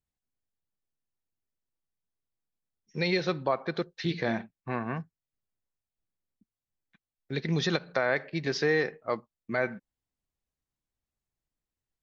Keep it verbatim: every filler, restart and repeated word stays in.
नहीं, ये सब बातें तो ठीक है। हम्म हम्म। लेकिन मुझे लगता है कि जैसे अब मैं